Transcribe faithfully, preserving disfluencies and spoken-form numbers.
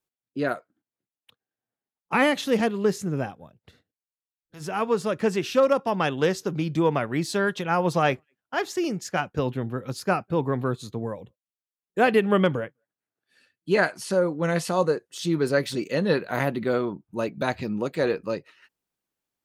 Yeah. I actually had to listen to that one. Because I was like, because it showed up on my list of me doing my research, and I was like, I've seen Scott Pilgrim, uh, Scott Pilgrim versus the World. And I didn't remember it. Yeah, so when I saw that she was actually in it, I had to go like back and look at it. Like,